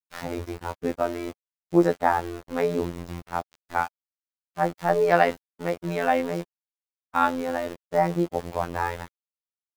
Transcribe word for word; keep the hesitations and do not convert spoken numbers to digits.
ใช่จริงครับคือตอนนี้ผู้จัดการไม่อยู่จริงๆครับถ้าถ้ามีอะไรไม่มีอะไรไม่อ่ามีอะไรแจ้งที่ผมก่อนได้นะ